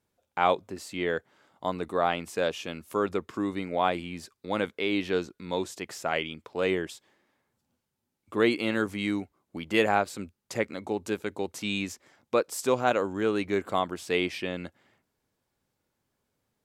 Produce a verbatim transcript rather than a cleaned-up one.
out this year on the grind session, further proving why he's one of Asia's most exciting players. Great interview. We did have some technical difficulties, but still had a really good conversation.